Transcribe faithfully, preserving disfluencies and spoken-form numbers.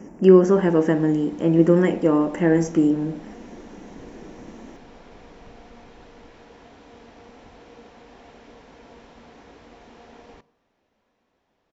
you also have a family and you don't like your parents being